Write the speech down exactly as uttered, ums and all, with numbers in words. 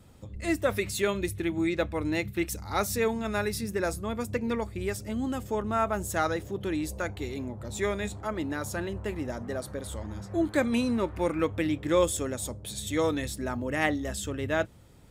Esta ficción distribuida por Netflix hace un análisis de las nuevas tecnologías en una forma avanzada y futurista que en ocasiones amenazan la integridad de las personas. Un camino por lo peligroso, las obsesiones, la moral, la soledad